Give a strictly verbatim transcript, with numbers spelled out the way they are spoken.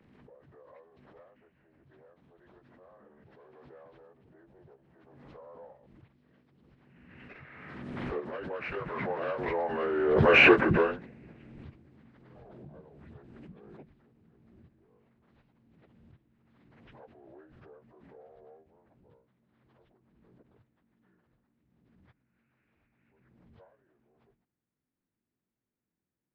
But uh, other than that, they seem to be having a pretty good time. We're going to go down there this evening and see them start off. Uh, Mike, my sheriff, what happens on the uh, Mississippi thing?